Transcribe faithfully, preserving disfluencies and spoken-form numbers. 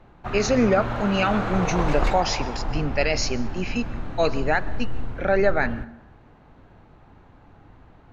És el lloc on hi ha un conjunt de fòssils d'interès científic o didàctic rellevant.